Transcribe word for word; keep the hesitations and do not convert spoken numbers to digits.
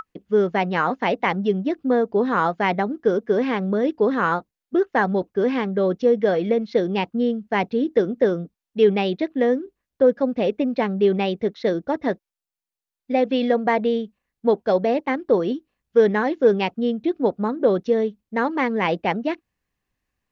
vừa và nhỏ phải tạm dừng giấc mơ của họ và đóng cửa cửa hàng mới của họ, bước vào một cửa hàng đồ chơi gợi lên sự ngạc nhiên và trí tưởng tượng. Điều này rất lớn, tôi không thể tin rằng điều này thực sự có thật. Levi Lombardi, một cậu bé tám tuổi, vừa nói vừa ngạc nhiên trước một món đồ chơi, nó mang lại cảm giác